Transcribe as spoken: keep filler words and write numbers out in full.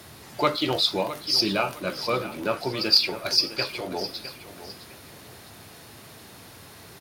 Quoi qu'il en soit, c'est là la preuve d'une improvisation assez perturbante.